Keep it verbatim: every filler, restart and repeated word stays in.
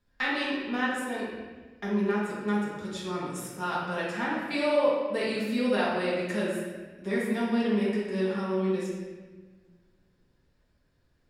I mean, Madison, I mean, not to not to put you on the spot, but I kind of feel that you feel that way because there's no way to make a good Halloween. Des-